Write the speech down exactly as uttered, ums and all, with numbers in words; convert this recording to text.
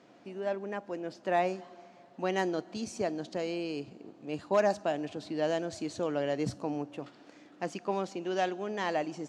Sin duda alguna, pues nos trae buenas noticias, nos trae mejoras para nuestros ciudadanos y eso lo agradezco mucho. Así como sin duda alguna a la licenciada